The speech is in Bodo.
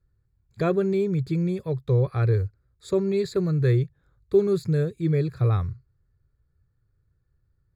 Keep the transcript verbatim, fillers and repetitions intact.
गाबोननि मिटिंनि अक्ट' आरो समनि सोमोन्दै तनुजनो इमेइल खालाम।